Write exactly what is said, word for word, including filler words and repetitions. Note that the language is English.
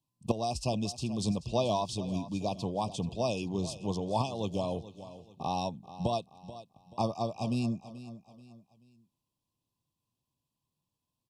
the last time this team was in the playoffs and we, we got to watch them play was, was a while ago. Uh, but, I, I, I mean,